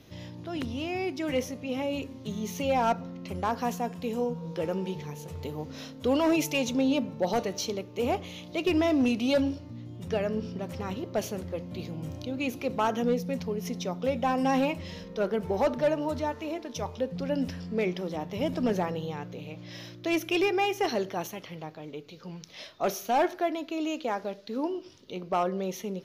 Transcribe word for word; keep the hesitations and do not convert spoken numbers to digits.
तो ये जो रेसिपी है इसे आप ठंडा खा सकते हो, गरम भी खा सकते हो, दोनों ही स्टेज में ये बहुत अच्छे लगते हैं। लेकिन मैं मीडियम गरम रखना ही पसंद करती हूँ, क्योंकि इसके बाद हमें इसमें थोड़ी सी चॉकलेट डालना है। तो अगर बहुत गर्म हो जाते हैं तो चॉकलेट तुरंत मेल्ट हो जाते हैं, तो मज़ा नहीं आते हैं। तो इसके लिए मैं इसे हल्का सा ठंडा कर लेती हूँ और सर्व करने के लिए क्या करती हूँ, एक बाउल में इसे